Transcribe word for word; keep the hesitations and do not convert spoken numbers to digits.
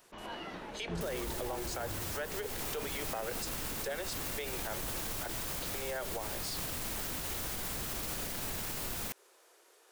He played alongside Frederick W. Barrett, Dennis Bingham and Kinnear Wise.